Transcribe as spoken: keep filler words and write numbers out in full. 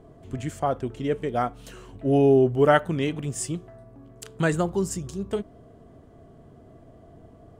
De fato, eu queria pegar o buraco negro em si, mas não consegui, então